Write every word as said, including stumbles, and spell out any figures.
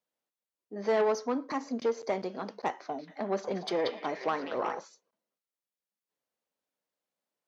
There was one passenger standing on the platform and was injured by flying glass.